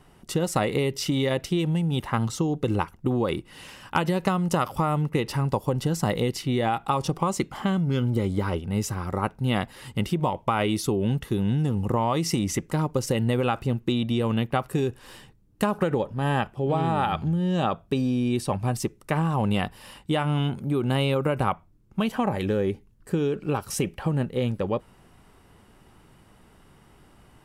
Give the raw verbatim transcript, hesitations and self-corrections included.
เชื้อสายเอเชียที่ไม่มีทางสู้เป็นหลักด้วยอาชญากรรมจากความเกลียดชังต่อคนเชื้อสายเอเชียเอาเฉพาะสิบห้าเมืองใหญ่ๆในสหรัฐเนี่ยอย่างที่บอกไปสูงถึง หนึ่งร้อยสี่สิบเก้าเปอร์เซ็นต์ ในเวลาเพียงปีเดียวนะครับคือก้าวกระโดดมากเพราะว่าเมื่อปีสองพันสิบเก้าเนี่ยยังอยู่ในระดับไม่เท่าไหร่เลยคือหลักสิบเท่านั้นเองแต่ว่า